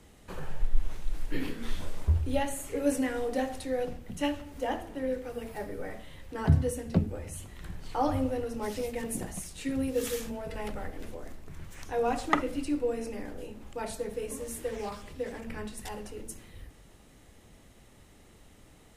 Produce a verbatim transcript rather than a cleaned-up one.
Yes, it was now death, to, death, death through the Republic everywhere, not a dissenting voice. All England was marching against us. Truly, this was more than I bargained for. I watched my fifty-two boys narrowly, watched their faces, their walk, their unconscious attitudes.